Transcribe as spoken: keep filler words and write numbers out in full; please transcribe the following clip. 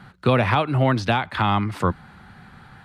Go to houghton horns dot com for